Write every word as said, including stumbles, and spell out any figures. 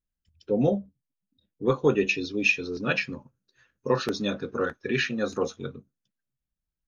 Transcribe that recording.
Тому, виходячи з вище зазначеного, прошу зняти проект рішення з розгляду.